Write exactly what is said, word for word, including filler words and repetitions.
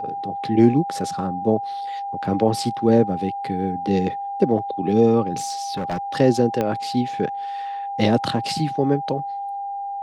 donc le look, ça sera un bon, donc un bon site web avec euh, des, des bonnes couleurs. Elle sera très interactif et attractif en même temps.